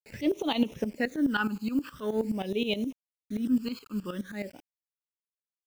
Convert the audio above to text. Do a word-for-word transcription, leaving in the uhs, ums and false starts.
Ein Prinz und eine Prinzessin namens Jungfrau Marleen lieben sich und wollen heiraten.